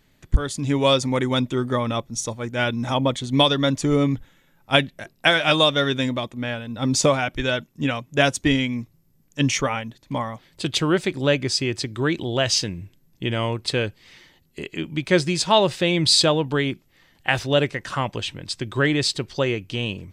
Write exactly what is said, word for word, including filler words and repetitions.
the person he was and what he went through growing up and stuff like that, and how much his mother meant to him. I, I, I love everything about the man, and I'm so happy that, you know, that's being enshrined tomorrow. It's a terrific legacy. It's a great lesson, you know, to because these Hall of Fames celebrate athletic accomplishments, the greatest to play a game.